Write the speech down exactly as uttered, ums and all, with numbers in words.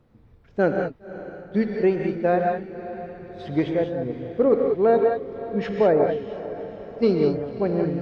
Portanto, tudo para evitar se gastar dinheiro. Por outro lado, os pais tinham, suponham,